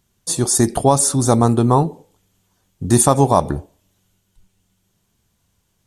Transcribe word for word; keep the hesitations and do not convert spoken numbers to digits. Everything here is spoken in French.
Sur ces trois sous-amendements ? Défavorable.